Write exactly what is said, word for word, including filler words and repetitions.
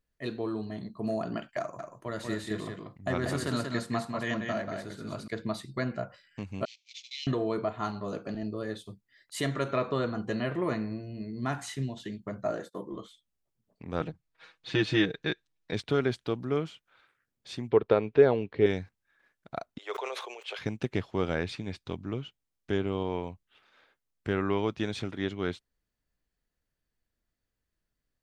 el volumen cómo va el mercado, por así por decirlo. decirlo. Hay vale. veces en las que es más cuarenta, hay veces en las que es más cincuenta. Uh-huh. Voy bajando dependiendo de eso. Siempre trato de mantenerlo en máximo cincuenta de stop loss. Vale. Sí, sí. Esto del stop loss es importante, aunque yo conozco mucha gente que juega ¿eh? sin stop loss, pero, pero luego tienes el riesgo de